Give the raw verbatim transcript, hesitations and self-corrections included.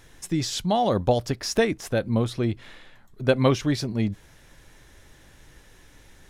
It's these smaller Baltic states that mostly, that most recently